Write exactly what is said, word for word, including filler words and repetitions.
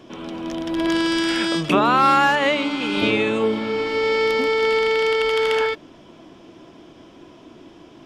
by you.